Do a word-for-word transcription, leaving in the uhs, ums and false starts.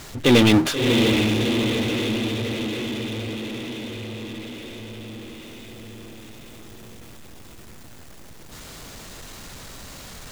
elemento.